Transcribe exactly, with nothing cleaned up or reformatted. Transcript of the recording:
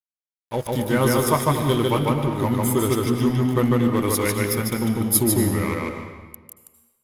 Auch diverse fachlich relevante Programme für das Studium können über das Rechenzentrum bezogen werden.